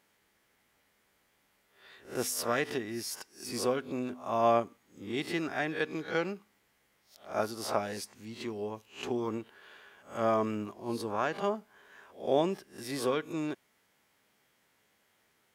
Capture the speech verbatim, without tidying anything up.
Das Zweite ist, Sie sollten äh, Medien einbetten können, also das heißt Video, Ton ähm, und so weiter. Und Sie sollten